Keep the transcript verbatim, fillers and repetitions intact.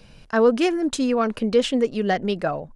I will give them to you on condition that you let me go.